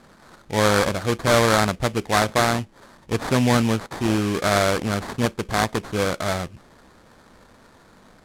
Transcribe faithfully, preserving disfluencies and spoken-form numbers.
or at a hotel or on a public Wi-Fi, if someone was to uh, you know snip the packets uh, uh,